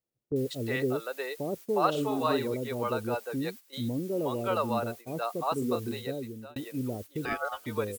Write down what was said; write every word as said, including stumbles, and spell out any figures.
ಇಷ್ಟೇ ಅಲ್ಲದೆ ಪಾರ್ಶ್ವವಾಯುವಿಗೆ ಒಳಗಾದ ವ್ಯಕ್ತಿ ಮಂಗಳವಾರದಿಂದ ಆಸ್ಪತ್ರೆಯಲ್ಲಿದ್ದ ಎಂದು ವಿವರಿಸಿದ್ದಾರೆ.